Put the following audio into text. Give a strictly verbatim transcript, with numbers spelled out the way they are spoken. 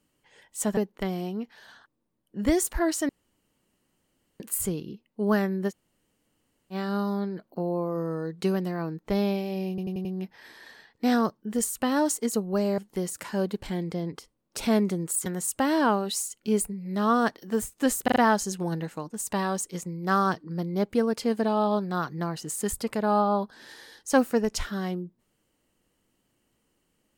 So the good thing, this person didn't see when the down or doing their own thing. Now, the spouse is aware of this codependent tendency, and the spouse is not, the, the spouse is wonderful. The spouse is not manipulative at all, not narcissistic at all. So for the time